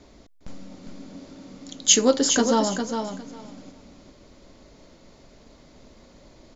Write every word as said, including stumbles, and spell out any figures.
чего ты сказала